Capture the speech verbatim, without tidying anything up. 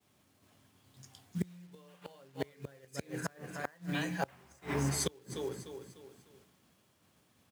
We have the same soul.